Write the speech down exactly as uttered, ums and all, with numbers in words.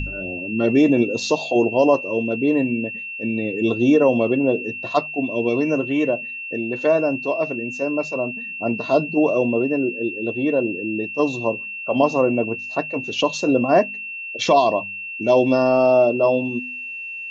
ما بين الصح والغلط، او ما بين ان ان الغيره وما بين التحكم، او ما بين الغيره اللي فعلا توقف الانسان مثلا عند حده، او ما بين ال- ال- الغيره اللي تظهر كمظهر انك بتتحكم في الشخص اللي معاك. شعره لو ما لو